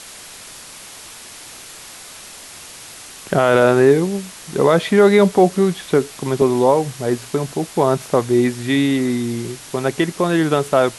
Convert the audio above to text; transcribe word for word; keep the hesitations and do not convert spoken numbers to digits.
Cara, eu, eu acho que joguei um pouco, você comentou do LoL, mas foi um pouco antes, talvez, de... Quando aquele, quando eles lançaram